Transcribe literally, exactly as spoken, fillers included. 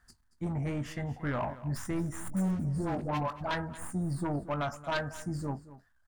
in Haitian Creole. You say ciseaux one more time, ciseaux, understand ciseaux.